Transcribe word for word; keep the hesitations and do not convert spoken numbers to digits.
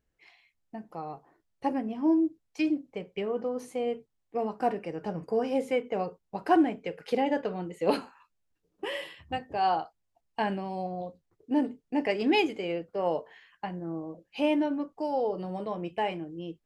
なんか多分日本人って平等性はわかるけど、多分公平性ってわ、わかんないっていうか嫌いだと思うんですよ。なんかあのなん、なんかイメージで言うと、あの塀の向こうのものを見たいのに